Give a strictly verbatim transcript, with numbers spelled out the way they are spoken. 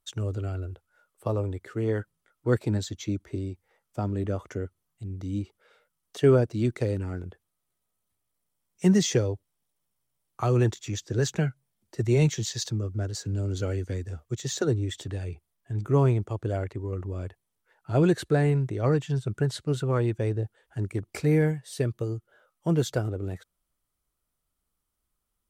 Northern Ireland, following a career working as a G P, family doctor in the throughout the U K and Ireland. In this show, I will introduce the listener to the ancient system of medicine known as Ayurveda, which is still in use today and growing in popularity worldwide. I will explain the origins and principles of Ayurveda and give clear, simple, understandable explanations.